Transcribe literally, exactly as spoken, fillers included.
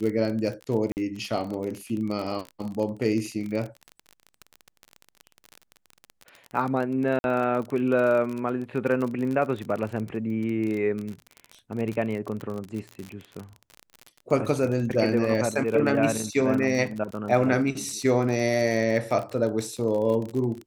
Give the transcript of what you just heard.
due grandi attori, diciamo, il film ha un buon pacing. Ah, ma in uh, quel maledetto treno blindato si parla sempre di um, americani contro nazisti, giusto? Qualcosa del genere, è sempre una missione, è una missione fatta da questo gruppo